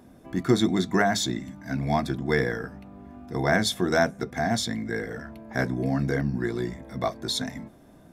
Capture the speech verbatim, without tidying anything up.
because it was grassy and wanted wear, though as for that the passing there had worn them really about the same.